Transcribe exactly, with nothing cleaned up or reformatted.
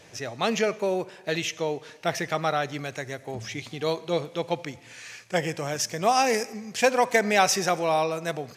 s jeho manželkou Eliškou, tak se kamarádíme tak jako všichni do, do, do kopí. Tak je to hezké. No a před rokem mi asi zavolal, nebo